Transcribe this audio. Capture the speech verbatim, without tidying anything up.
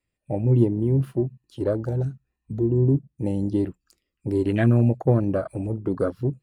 omuli emmyufu, kiragala, bbululu n'enjeru ng'erina n'omukonda omuddugavu